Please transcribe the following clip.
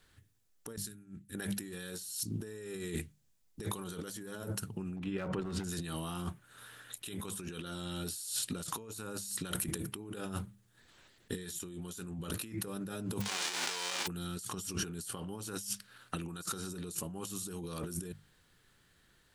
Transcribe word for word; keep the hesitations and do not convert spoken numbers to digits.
Pues en, en actividades de, de conocer la ciudad, un guía pues nos enseñaba quién construyó las, las cosas, la arquitectura. Eh, estuvimos en un barquito andando, conociendo algunas construcciones famosas, algunas casas de los famosos, de jugadores de